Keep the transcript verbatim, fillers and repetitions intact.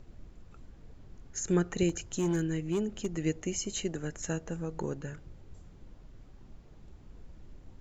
смотреть киноновинки две тысячи двадцатого года